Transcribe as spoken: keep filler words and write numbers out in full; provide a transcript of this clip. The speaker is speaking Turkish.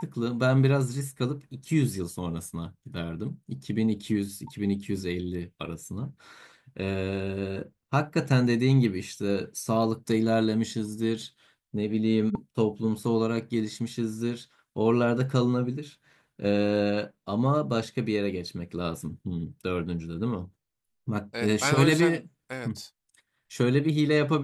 mantıklı. Ben biraz risk alıp iki yüz yıl sonrasına giderdim. iki bin iki yüz-iki bin iki yüz elli arasına. Ee, hakikaten dediğin gibi işte sağlıkta ilerlemişizdir. Ne bileyim toplumsal olarak gelişmişizdir. Oralarda kalınabilir. Ee, ama başka bir yere geçmek lazım. Hmm, dördüncüde değil mi? Bak Evet, e, ben o şöyle bir yüzden hı, evet. şöyle bir hile